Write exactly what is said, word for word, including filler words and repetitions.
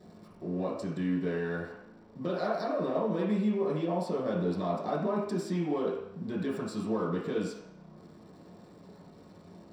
what to do there. But I, I don't know. Maybe he he also had those nods. I'd like to see what the differences were, because